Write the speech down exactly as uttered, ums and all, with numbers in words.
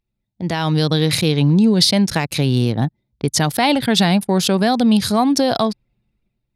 En daarom wil de regering nieuwe centra creëren. Dit zou veiliger zijn voor zowel de migranten als